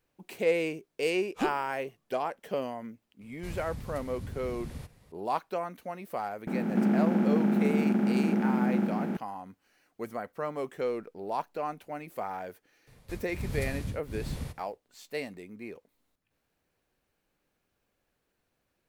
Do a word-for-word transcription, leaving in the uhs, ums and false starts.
O K A I dot com. Use our promo code locked on twenty-five. Again, that's L O K A I dot com with my promo code locked on twenty-five to take advantage of this outstanding deal.